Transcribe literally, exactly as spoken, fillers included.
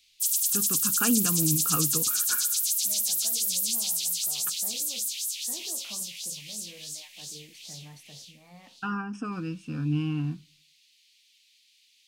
ちょっと高いんだもん買うと。ね、高いでも今はなんか材料材料買うにしてもね、いろいろ値上がりしちゃいましたしね。ああ、そうですよね。